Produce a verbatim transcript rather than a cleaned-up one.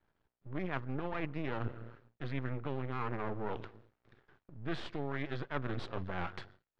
we have no idea is even going on in our world. This story is evidence of that.